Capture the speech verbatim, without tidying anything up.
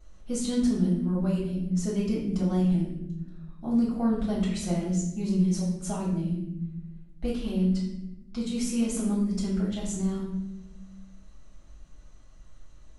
His gentlemen were waiting, so they didn't delay him. Only Cornplanter says, using his old side name, "Big Hand, did you see us among the timber just now?"